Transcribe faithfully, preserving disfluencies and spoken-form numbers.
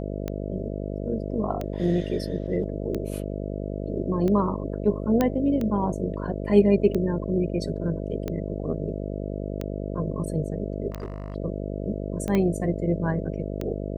そういう人はコミュニケーション取れるところです。まあ今、よく考えてみれば、その対外的なコミュニケーションを取らなきゃいけないところに、あの、アサインされている人、アサインされている場合が結構